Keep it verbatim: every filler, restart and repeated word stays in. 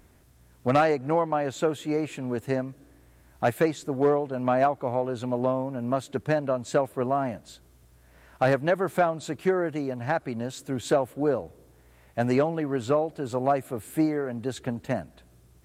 When I ignore my association with him, I face the world and my alcoholism alone and must depend on self-reliance. I have never found security and happiness through self-will, and the only result is a life of fear and discontent.